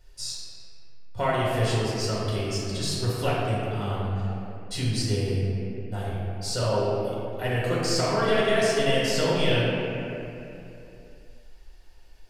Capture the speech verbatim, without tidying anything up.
party officials in some cases, just reflecting on Tuesday night. So, I had a quick summary, I guess, and Ansonia